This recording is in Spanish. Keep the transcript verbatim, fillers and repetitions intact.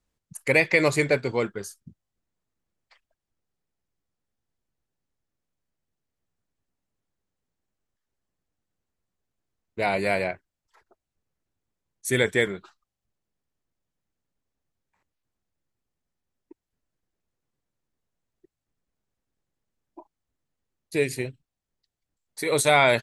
¿Crees que no siente tus golpes? Ya, ya, ya. Sí, lo entiendo. Sí, sí. Sí, o sea,